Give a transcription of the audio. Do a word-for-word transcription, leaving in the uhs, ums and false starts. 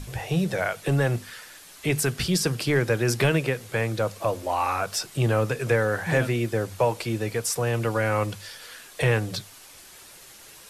pay that. And then it's a piece of gear that is going to get banged up a lot. You know, they're heavy, yeah. they're bulky, they get slammed around. And